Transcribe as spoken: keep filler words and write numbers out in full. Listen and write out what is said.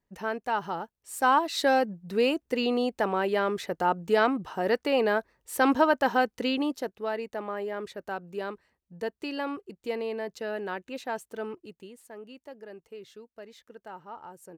सिद्धान्ताः सा.श. द्वे त्रीणि तमायां शताब्द्यां भरतेन, सम्भवतः त्रीणि चत्वारि तमायां शताब्द्यां दत्तिलम् इत्यनेन च नाट्यशास्त्रम् इति सङ्गीतग्रन्थेषु परिष्कृताः आसन्।